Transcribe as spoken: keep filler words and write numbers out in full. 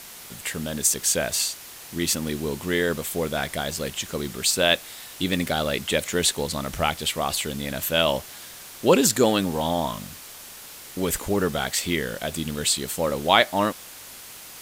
of tremendous success. Recently, Will Grier. Before that, guys like Jacoby Brissett. Even a guy like Jeff Driscoll is on a practice roster in the N F L. What is going wrong with quarterbacks here at the University of Florida? Why aren't